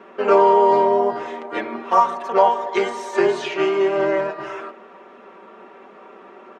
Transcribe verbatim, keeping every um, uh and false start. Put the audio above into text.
Hallo, im Achtloch ist es schwer.